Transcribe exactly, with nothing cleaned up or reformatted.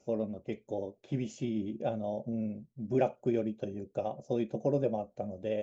ころの結構厳しい、あの、うん、ブラック寄りというか、そういうところでもあったので、